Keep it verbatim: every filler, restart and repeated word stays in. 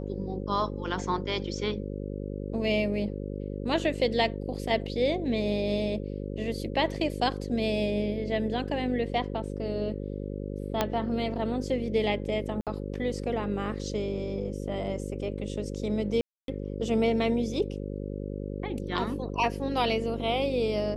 pour mon corps, pour la santé, tu sais. Oui, oui. Moi, je fais de la course à pied, mais je suis pas très forte, mais j'aime bien quand même le faire parce que ça permet vraiment de se vider la tête encore plus que la marche et ça- c'est quelque chose qui me défoule. Je mets ma musique Très à bien. fond, à fond dans les oreilles et euh,